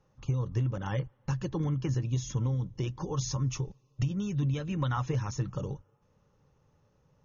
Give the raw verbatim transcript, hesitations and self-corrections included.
आंखें और दिल बनाए ताकि तुम उनके जरिए सुनो, देखो और समझो, दीनी दुनियावी मुनाफे हासिल करो।